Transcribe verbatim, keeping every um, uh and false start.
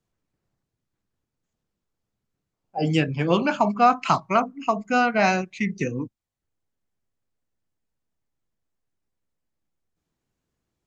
Tại nhìn hiệu ứng nó không có thật lắm, nó không có ra phim truyện.